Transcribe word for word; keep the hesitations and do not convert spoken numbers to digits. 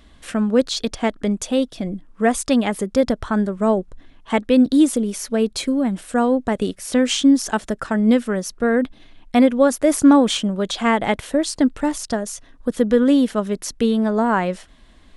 from which it had been taken, resting as it did upon the rope, had been easily swayed to and fro by the exertions of the carnivorous bird, and it was this motion which had at first impressed us with the belief of its being alive.